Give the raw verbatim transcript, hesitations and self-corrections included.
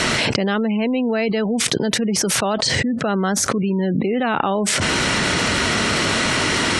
Der Name Hemingway, der ruft natürlich sofort hypermaskuline Bilder auf.